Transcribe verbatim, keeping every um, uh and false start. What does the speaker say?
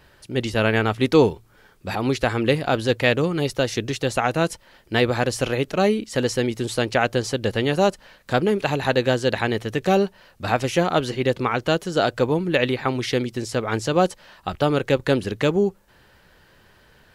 مديترانيان أفليتو بحموشتا حمله أبزا كادو نايستا شدشتا ساعتات ناي بحر السرحي تراي سلسمية سنشاعة سدتنياتات كابنا يمتحل حدا غازة دحانة تتكال بحفشا أبزا حيدات معلتات زاكبهم لعلي حموشا مية سبعة سبات أبتا مركب كم زركبو